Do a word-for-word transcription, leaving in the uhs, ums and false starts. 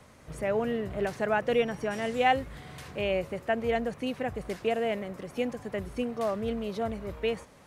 Según el Observatorio Nacional Vial, eh, se están tirando cifras que se pierden entre ciento setenta y cinco mil millones de pesos.